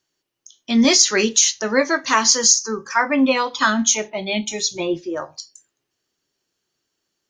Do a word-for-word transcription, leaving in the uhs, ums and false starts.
In this reach, the river passes through Carbondale Township and enters Mayfield.